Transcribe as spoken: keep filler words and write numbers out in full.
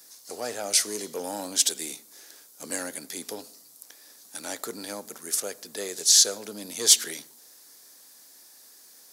The White House really belongs to the American people, and I couldn't help but reflect today that seldom in history